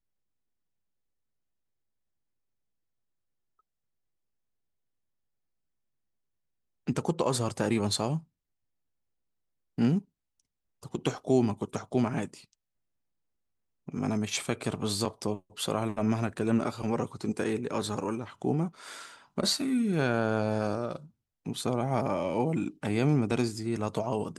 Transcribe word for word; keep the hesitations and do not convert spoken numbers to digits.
انت كنت ازهر تقريبا صح؟ امم. انت كنت حكومة كنت حكومة عادي. ما انا مش فاكر بالظبط بصراحة، لما احنا اتكلمنا اخر مرة كنت انت قايل لي ازهر ولا حكومة. بس هي بصراحة هو ال- ايام المدارس دي لا تعوض